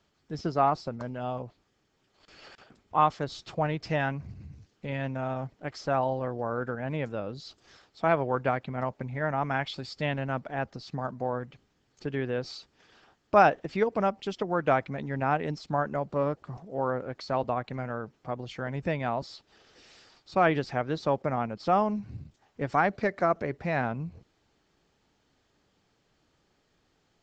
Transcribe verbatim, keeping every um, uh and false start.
this is awesome. And uh, Office twenty ten in uh, Excel or Word or any of those. So I have a Word document open here, and I'm actually standing up at the Smartboard to do this. But if you open up just a Word document and you're not in Smart Notebook or an Excel document or Publisher or anything else, so I just have this open on its own. If I pick up a pen